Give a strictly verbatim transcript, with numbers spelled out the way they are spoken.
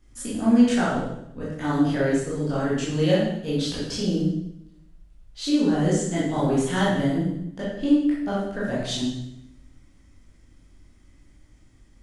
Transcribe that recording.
is the only trouble with Ellen Carey's little daughter Julia, age thirteen. She was, and always had been, the pink of perfection.